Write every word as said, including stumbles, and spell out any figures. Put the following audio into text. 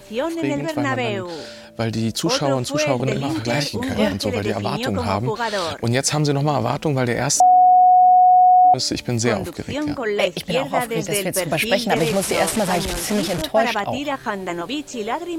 in el Bernabéu. Weil die Zuschauer und Zuschauerinnen immer vergleichen können und so, weil die Erwartungen haben. Und jetzt haben sie nochmal Erwartungen, weil der erste Ich bin sehr aufgeregt. Ja. Ich bin auch aufgeregt, dass wir jetzt drüber sprechen, aber ich muss dir erst mal sagen, ich bin ziemlich enttäuscht auch.